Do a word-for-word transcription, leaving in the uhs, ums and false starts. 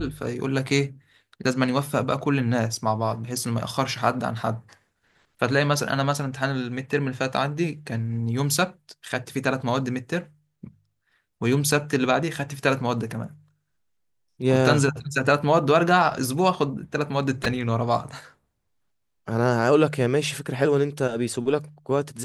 فيقول لك ايه، لازم يوفق بقى كل الناس مع بعض بحيث انه ما يأخرش حد عن حد. فتلاقي مثلا انا مثلا امتحان الميد ترم اللي فات عندي كان يوم سبت خدت فيه ثلاث مواد ميد ترم، ويوم سبت اللي بعديه خدت فيه ثلاث مواد كمان. كنت يا انزل اتنسى ثلاث مواد وارجع اسبوع اخد الثلاث مواد التانيين ورا بعض. انا هقول لك يا ماشي، فكره حلوه ان انت بيسيبوا لك وقت